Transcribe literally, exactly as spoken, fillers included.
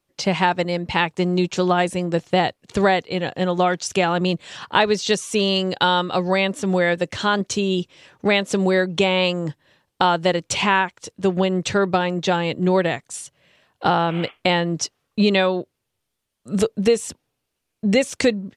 to have an impact in neutralizing the th- threat in a, in a large scale. I mean, I was just seeing um, a ransomware, the Conti ransomware gang uh, that attacked the wind turbine giant Nordex. Um, and, you know, th- this this could